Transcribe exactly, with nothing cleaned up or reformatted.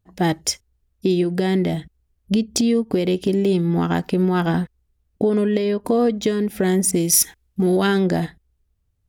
pat i Uganda gitiyo kwede ki lim mwaka ki mwaka kun oleo ko John Francis Muwanga